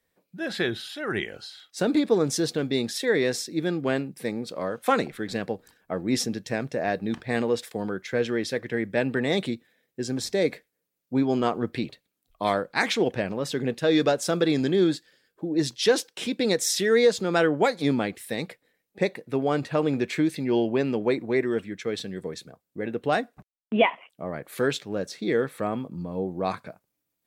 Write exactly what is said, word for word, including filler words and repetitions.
This is serious. Some people insist on being serious even when things are funny. For example, our recent attempt to add new panelist, former Treasury Secretary Ben Bernanke, is a mistake we will not repeat. Our actual panelists are going to tell you about somebody in the news who is just keeping it serious no matter what you might think. Pick the one telling the truth and you'll win the wait waiter of your choice on your voicemail. Ready to play? Yes. All right. First, let's hear from Mo Rocca.